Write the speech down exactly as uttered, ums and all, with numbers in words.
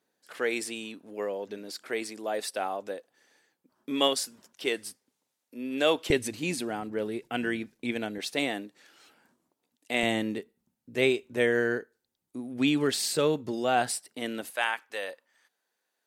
crazy world and this crazy lifestyle that most kids, no kids that he's around really under even understand. And they, they're, we were so blessed in the fact that